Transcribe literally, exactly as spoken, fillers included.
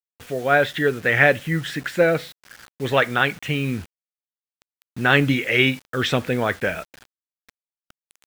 for last year that they had huge success was like nineteen ninety-eight or something like that.